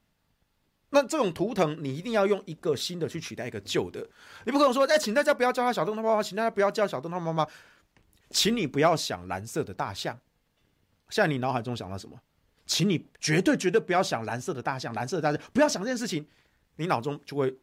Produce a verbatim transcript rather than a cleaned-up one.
那这种图腾，你一定要用一个新的去取代一个旧的。你不可能说，哎，请大家不要叫他小东他妈妈，请大家不要叫小东他妈妈，请你不要想蓝色的大象。现在你脑海中想到什么？请你绝对绝对不要想蓝色的大象，蓝色的大象，不要想这件事情，你脑中就会